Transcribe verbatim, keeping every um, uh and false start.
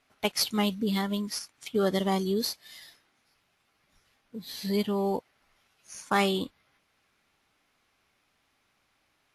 text might be having few other values, zero, five,